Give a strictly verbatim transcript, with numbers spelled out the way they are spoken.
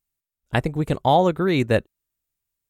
I think we can all agree that